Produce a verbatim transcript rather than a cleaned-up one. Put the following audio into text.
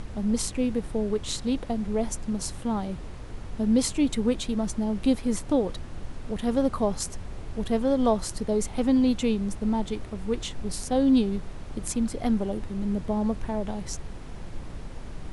a mystery before which sleep and rest must fly, a mystery to which he must now give his thought, whatever the cost, whatever the loss to those heavenly dreams the magic of which was so new it seemed to envelope him in the balm of paradise.